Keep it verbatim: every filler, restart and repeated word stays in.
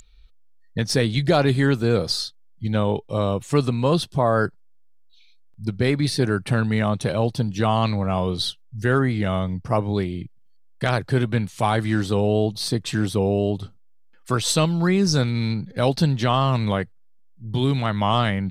and say, you got to hear this. You know, uh, for the most part, the babysitter turned me on to Elton John when I was very young, probably, God, could have been five years old, six years old. For some reason, Elton John, like, blew my mind.